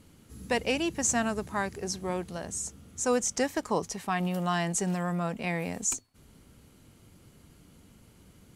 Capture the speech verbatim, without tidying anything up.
But eighty percent of the park is roadless, so it's difficult to find new lions in the remote areas.